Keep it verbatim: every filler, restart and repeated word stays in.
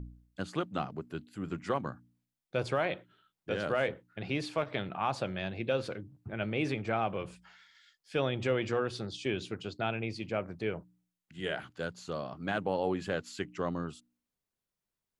and Slipknot with the through the drummer. That's right. That's yeah. right. And he's fucking awesome, man. He does a, an amazing job of filling Joey Jordison's shoes, which is not an easy job to do. Yeah, that's uh, Madball always had sick drummers.